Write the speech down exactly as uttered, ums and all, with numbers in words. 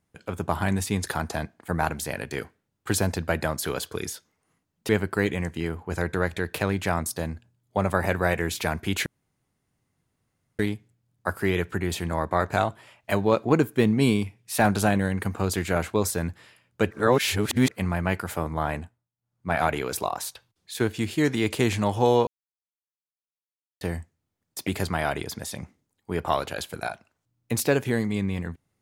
of the behind-the-scenes content for Madame Xanadu, presented by Don't Sue Us, Please. We have a great interview with our director, Kelly Johnston, one of our head writers, John Petrie, our creative producer, Nora Barpal, and what would have been me, sound designer and composer Josh Wilson, but in my microphone line, my audio is lost. So if you hear the occasional hole, it's because my audio is missing. We apologize for that. Instead of hearing me in the interview,